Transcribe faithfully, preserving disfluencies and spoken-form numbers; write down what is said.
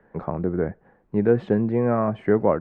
康，对不对？你的神经啊、血管